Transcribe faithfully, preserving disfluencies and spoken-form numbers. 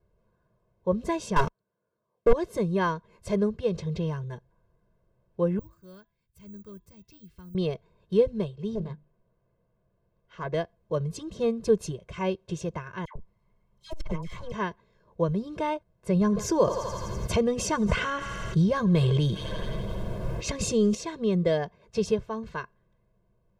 我们在想，我怎样才能变成这样呢？我如何才能够在这一方面也美丽呢？好的，我们今天就解开这些答案，来看看我们应该怎样做才能像她一样美丽。相信下面的这些方法